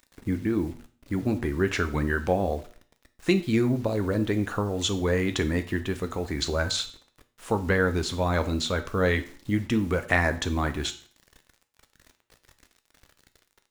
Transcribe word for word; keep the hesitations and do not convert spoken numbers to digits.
You do. You won't be richer when you're bald. Think you, by rending curls away to make your difficulties less? Forbear this violence, I pray. You do but add to my dis-